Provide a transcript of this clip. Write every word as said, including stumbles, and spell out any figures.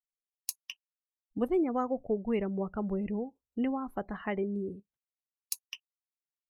Mũthenya wa gũkũngũĩra mwaka mwerũ nĩ wa bata harĩ niĩ.